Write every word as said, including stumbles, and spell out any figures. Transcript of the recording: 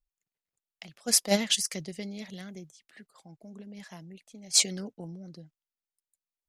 Elle prospère jusqu'à devenir l'un des dix plus grands conglomérats multinationaux au monde.